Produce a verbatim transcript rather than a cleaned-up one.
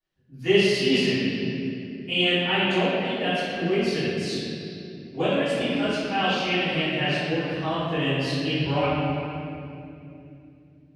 this season. And I don't think that's coincidence. Whether it's because Kyle Shanahan has more confidence in Brock